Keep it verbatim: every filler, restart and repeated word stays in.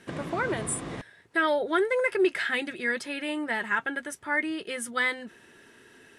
the performance. Now, one thing that can be kind of irritating that happened at this party is when